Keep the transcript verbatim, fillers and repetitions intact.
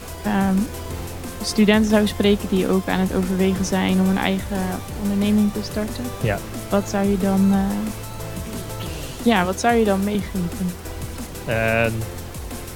um, studenten zou spreken die ook aan het overwegen zijn om een eigen onderneming te starten. Ja. Wat zou je dan, uh, ja, wat zou je dan meegeven? Uh,